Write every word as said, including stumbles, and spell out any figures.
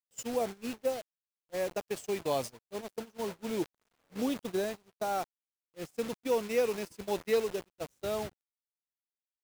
sua amiga é, da pessoa idosa. Então nós temos um orgulho muito grande de estar é, sendo pioneiro nesse modelo de habitação,